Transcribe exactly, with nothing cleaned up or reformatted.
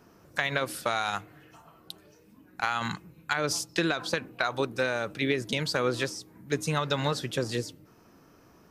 kind of uh, um, I was still upset about the previous game, so I was just blitzing out the most, which was just